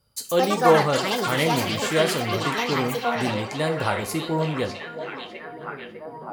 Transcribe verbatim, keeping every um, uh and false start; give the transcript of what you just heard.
अली गौहर हाणें मिलिशिया संघटीत करून दिल्लींतल्यान धाडसी पळून गेले.